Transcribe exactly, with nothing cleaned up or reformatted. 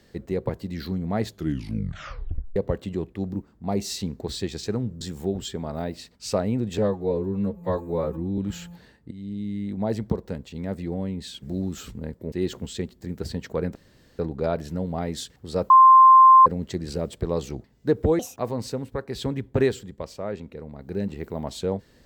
P T a partir de junho mais três. E a partir de outubro, mais cinco, ou seja, serão doze voos semanais, saindo de Jaguaruna para Guarulhos, e o mais importante, em aviões, bus, né, com, com cento e trinta, cento e quarenta lugares, não mais os A T eram utilizados pela Azul. Depois, avançamos para a questão de preço de passagem, que era uma grande reclamação.